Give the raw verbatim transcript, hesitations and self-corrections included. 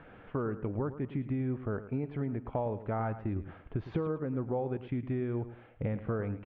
for the work that you do, for answering the call of God to, to serve in the role that you do, and for